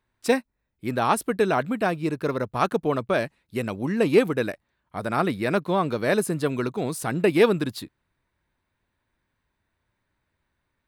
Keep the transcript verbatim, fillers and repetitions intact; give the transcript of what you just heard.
ச்சே! இந்த ஹாஸ்பிட்டல்ல அட்மிட் ஆகியிருக்கிறவர பாக்கப் போனப்ப என்ன உள்ளயே விடல, அதனால எனக்கும் அங்க வேல செஞ்சவங்களுக்கும் சண்டையே வந்துருச்சு.